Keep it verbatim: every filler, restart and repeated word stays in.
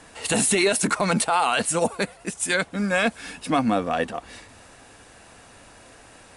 Das ist der erste Kommentar, also, ne? Ich mach mal weiter.